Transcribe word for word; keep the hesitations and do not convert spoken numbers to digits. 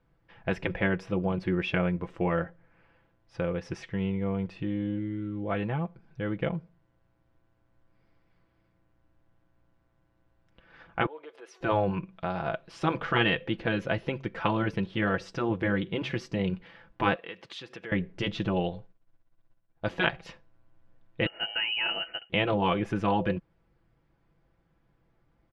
as compared to the ones we were showing before. So is the screen going to widen out? There we go. I will give this film uh, some credit because I think the colors in here are still very interesting, but it's just a very digital effect. It's analog. This has all been